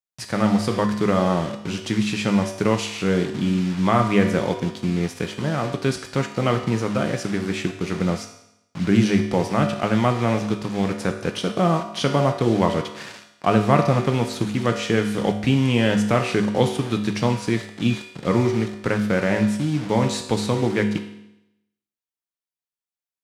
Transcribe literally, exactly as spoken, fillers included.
Bliska nam osoba, która rzeczywiście się o nas troszczy i ma wiedzę o tym, kim my jesteśmy, albo to jest ktoś, kto nawet nie zadaje sobie wysiłku, żeby nas bliżej poznać, ale ma dla nas gotową receptę. Trzeba, trzeba na to uważać. Ale warto na pewno wsłuchiwać się w opinie starszych osób dotyczących ich różnych preferencji bądź sposobów, w jaki